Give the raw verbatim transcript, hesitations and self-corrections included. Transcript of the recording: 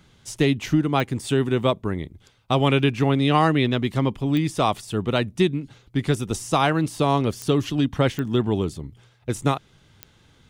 Stayed true to my conservative upbringing. I wanted to join the Army and then become a police officer, but I didn't because of the siren song of socially pressured liberalism. It's not